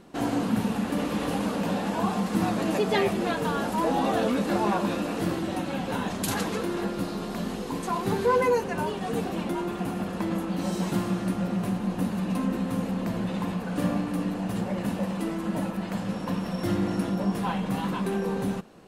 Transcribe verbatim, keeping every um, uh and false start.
시장 지나가서 정말 카메라들아.